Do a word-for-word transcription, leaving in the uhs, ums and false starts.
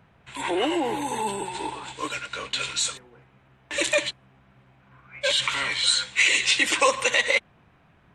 Ooh, we're gonna go to the... Jesus Christ. She pulled the